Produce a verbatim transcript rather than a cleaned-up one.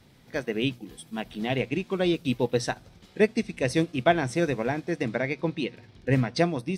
de vehículos, maquinaria agrícola y equipo pesado. Rectificación y balanceo de volantes de embrague con piedra. Remachamos discos